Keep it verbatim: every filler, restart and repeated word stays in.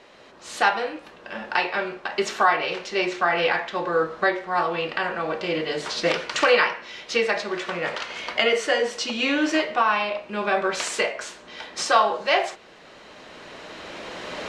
seventh. I, I'm, it's Friday. Today's Friday, October, right before Halloween. I don't know what date it is today. twenty-ninth. Today's October twenty-ninth. And it says to use it by November sixth. So that's